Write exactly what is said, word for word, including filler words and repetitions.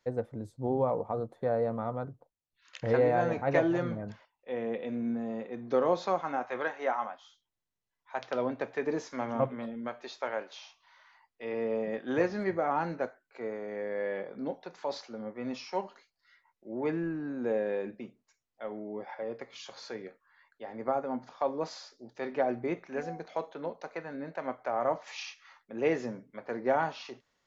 اجازه في الاسبوع وحاطط فيها ايام عمل، فهي خلينا يعني حاجه مهمه نتكلم يعني. آه، ان الدراسة هنعتبرها هي عمل، حتى لو انت بتدرس ما, ما, بالظبط. ما بتشتغلش. آه، لازم يبقى عندك آه، نقطة فصل ما بين الشغل والبيت أو حياتك الشخصية. يعني بعد ما بتخلص وبترجع البيت لازم بتحط نقطة كده إن أنت ما بتعرفش، لازم ما ترجعش